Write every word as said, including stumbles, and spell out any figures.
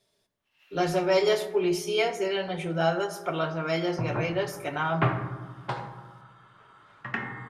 Les abelles policies eren ajudades per les abelles guerreres que anaven